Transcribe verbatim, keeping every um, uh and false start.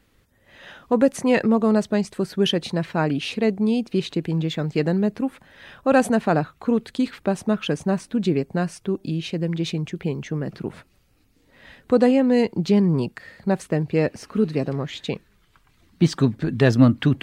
Obecnie mogą nas Państwo słyszeć na fali średniej dwieście pięćdziesiąt jeden metrów oraz na falach krótkich w pasmach szesnaście, dziewiętnaście i siedemdziesiąt pięć metrów. Podajemy dziennik, na wstępie skrót wiadomości. Biskup Desmond Tutu